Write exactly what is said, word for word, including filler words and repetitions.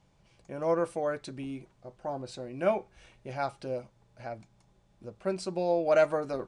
In order for it to be a promissory note, you have to have the principal, whatever the